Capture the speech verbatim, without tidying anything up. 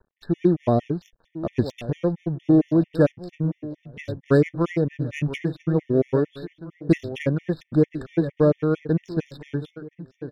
who he was, of his terrible duel with Judson, his bravery and adventures in the wars, his generous gift to his brother and sisters,